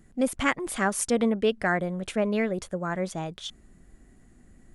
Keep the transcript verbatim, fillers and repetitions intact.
Miss Patten's house stood in a big garden which ran nearly to the water's edge.